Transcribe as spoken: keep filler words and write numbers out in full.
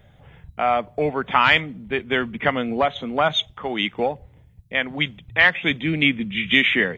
Uh, over time, they're becoming less and less co-equal, and we actually do need the judiciary.